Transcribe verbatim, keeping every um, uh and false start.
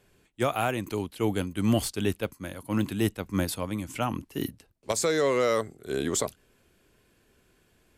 Jag är inte otrogen, du måste lita på mig. Och om du inte litar på mig så har vi ingen framtid. Vad säger eh, Jossan?